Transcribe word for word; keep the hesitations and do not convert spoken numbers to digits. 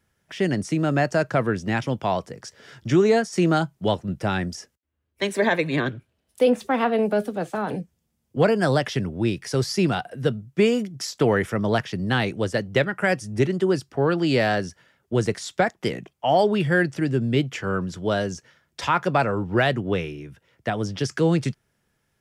And Seema Mehta covers national politics. Julia, Seema, welcome to Times. Thanks for having me on. Thanks for having both of us on. What an election week. So, Seema, the big story from election night was that Democrats didn't do as poorly as was expected. All we heard through the midterms was talk about a red wave that was just going to